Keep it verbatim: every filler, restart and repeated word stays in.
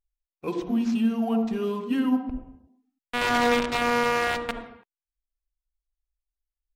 I'll squeeze you until you...